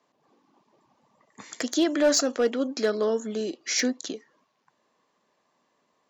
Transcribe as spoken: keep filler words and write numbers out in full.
какие блесна пойдут для ловли щуки?